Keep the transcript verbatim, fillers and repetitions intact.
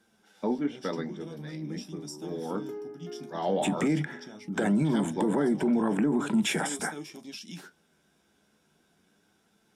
Теперь Данилов бывает у Муравлевых нечасто.